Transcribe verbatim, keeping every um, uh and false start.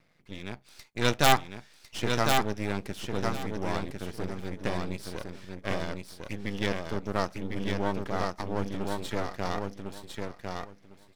In realtà c'è tanto da dire anche su quelle individuali, per esempio nel tennis, eh, il biglietto dorato, il biglietto Wonka, a volte lo si cerca, a volte lo si cerca